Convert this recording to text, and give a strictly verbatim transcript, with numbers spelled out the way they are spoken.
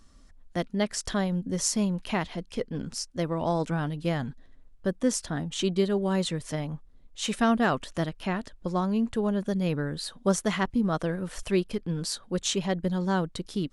That next time this same cat had kittens, they were all drowned again. But this time she did a wiser thing. She found out that a cat belonging to one of the neighbors was the happy mother of three kittens which she had been allowed to keep.